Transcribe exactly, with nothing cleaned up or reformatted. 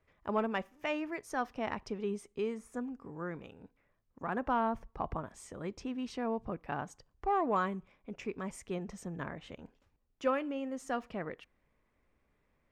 And one of my favorite self-care activities is some grooming. Run a bath, pop on a silly T V show or podcast, pour a wine, and treat my skin to some nourishing. Join me in this self-care ritual.